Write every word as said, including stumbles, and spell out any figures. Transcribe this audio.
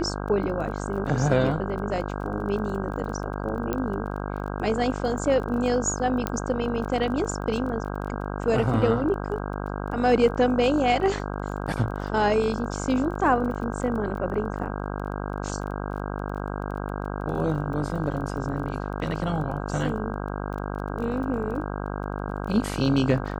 escolha, eu acho. Você não conseguia uhum. fazer amizade com meninas, era só com menino. Mas na infância, meus amigos também muito eram minhas primas, porque eu era uhum. filha única, a maioria também era. Aí a gente se juntava no fim de semana pra brincar. Boa, boas lembranças, né, amiga? Pena que não volta, Sim. né? Uhum. Enfim, amiga,